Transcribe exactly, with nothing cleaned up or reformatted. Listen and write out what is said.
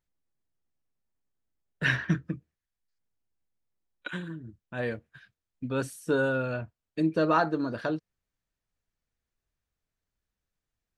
ايوه. بس آه، انت بعد ما دخلت.